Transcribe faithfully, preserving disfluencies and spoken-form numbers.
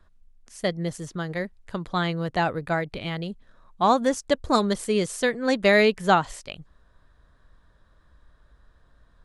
said Missus Munger, complying without regard to Annie. "All this diplomacy is certainly very exhausting."